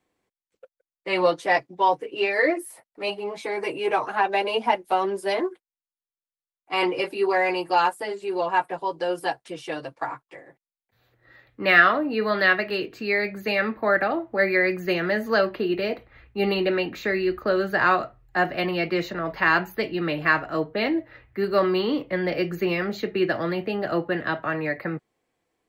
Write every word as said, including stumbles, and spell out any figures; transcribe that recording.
They will check both ears, making sure that you don't have any headphones in. And if you wear any glasses, you will have to hold those up to show the proctor. Now you will navigate to your exam portal where your exam is located. You need to make sure you close out of any additional tabs that you may have open. Google Meet and the exam should be the only thing open up on your computer.